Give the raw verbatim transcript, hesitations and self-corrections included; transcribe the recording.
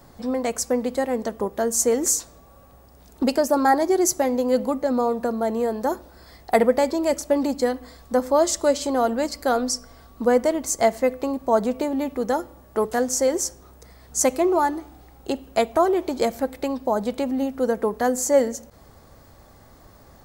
management expenditure and the total sales, because the manager is spending a good amount of money on the advertising expenditure, the first question always comes whether it is affecting positively to the total sales. Second one, if at all it is affecting positively to the total sales,